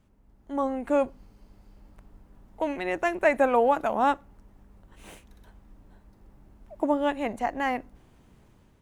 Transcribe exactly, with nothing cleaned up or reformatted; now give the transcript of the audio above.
มึงคือกูไม่ได้ตั้งใจจะรู้อะแต่ว่ากูบังเอิญเห็นแชทนาย